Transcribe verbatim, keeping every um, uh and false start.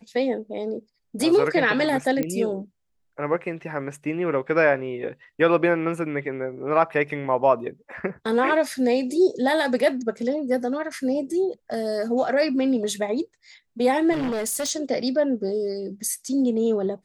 حرفيا يعني. دي عايز اقولك ممكن انت اعملها تالت حمستيني و... يوم انا بقولك انت حمستيني، ولو كده يعني يلا بينا ننزل نك... نلعب كايكنج مع بعض يعني. انا اعرف نادي، لا لا بجد بكلمك بجد، انا اعرف نادي آه هو قريب مني مش بعيد، بيعمل سيشن تقريبا ب ستين جنيه ولا